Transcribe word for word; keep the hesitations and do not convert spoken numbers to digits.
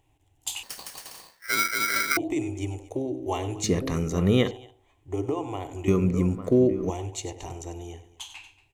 Upi mji mkuu wa nchi ya Tanzania? Dodoma ndio mji mkuu wa nchi ya Tanzania.